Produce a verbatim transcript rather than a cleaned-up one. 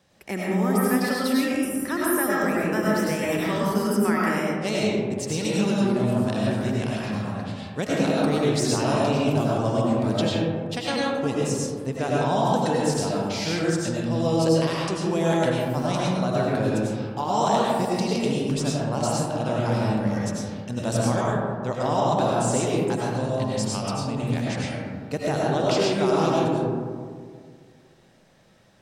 And more special treats. Come celebrate Mother's Day at Whole Foods Market. Hey, it's Danny Pellegrino from Everything Iconic. Ready to upgrade your style game without blowing your budget? Check out Quiz. They've got all the good stuff, shirts and polos, activewear, and fine leather goods, all at fifty to eighty percent less than other high-end brands. And the best part? They're all about safe, ethical, and responsible manufacturing. Get that luxury value